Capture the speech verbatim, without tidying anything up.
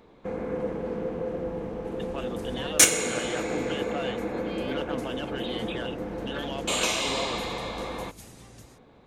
Cuando tenía la tecnología completa de una campaña presidencial, yo no me voy a poner